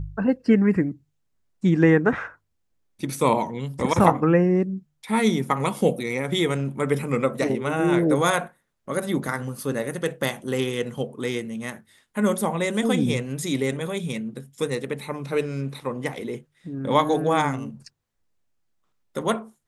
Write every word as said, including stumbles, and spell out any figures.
ประเทศจีนมีถึงกี่เลนนะสิบสองแปลสิบสองว่าฝั่งเลนใช่ฝั่งละหกอย่างเงี้ยพี่มันมันเป็นถนนแบบใหญ่โอ้โหมากแต่ว่ามันก็จะอยู่กลางเมืองส่วนใหญ่ก็จะเป็นแปดเลนหกเลนอย่างเงี้ยถนนสองเลนไม่ค่อยเฮ้ยเห็นสี่เลนไม่ค่อยเห็นแต่ส่วนใหญ่จะเป็นทำทำเป็นถนนใหญ่เลยอืแบบว่ากว้างมๆแต่ว่า